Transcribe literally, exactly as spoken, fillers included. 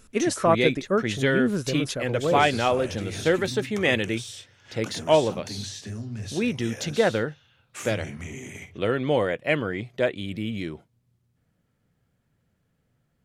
It is thought that the urchin uses them teach, and apply ways. knowledge in the service of humanity takes all of us. We do together better. Learn more at emory dot e d u.